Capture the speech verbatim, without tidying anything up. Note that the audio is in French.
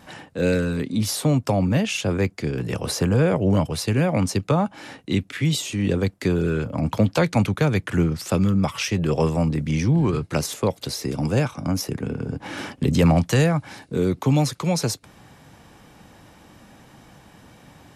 euh, ils sont en mèche avec des resellers ou un reseller, on ne sait pas, et puis avec, euh, en contact en tout cas avec le fameux marché de revente des bijoux, euh, Place Forte, c'est Anvers, hein, c'est le, les diamantaires. Euh, comment, comment ça se passe ?